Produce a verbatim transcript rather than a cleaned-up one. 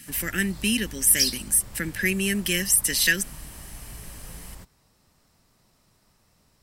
For unbeatable savings, from premium gifts to shows.